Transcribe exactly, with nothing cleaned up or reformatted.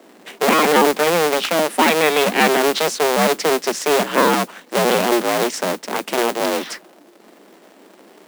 Yeah, I'm bringing the show finally, and I'm just waiting to see how they embrace it. I cannot wait.